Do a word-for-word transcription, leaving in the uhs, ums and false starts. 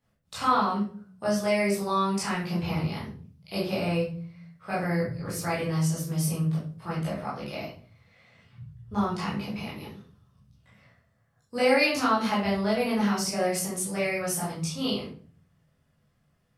Tom was Larry's longtime companion, a k a whoever was writing this is missing the point they're probably gay. Longtime companion. Larry and Tom had been living in the house together since Larry was seventeen.